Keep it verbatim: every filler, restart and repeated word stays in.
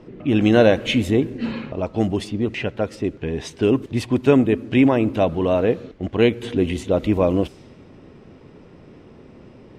eliminarea accizei la combustibil și a taxei pe stâlp. Discutăm de prima intabulare, un proiect legislativ al nostru